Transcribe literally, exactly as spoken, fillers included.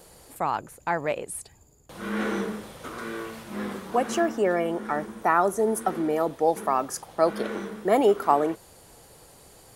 frogs are raised. What you're hearing are thousands of male bullfrogs croaking, many calling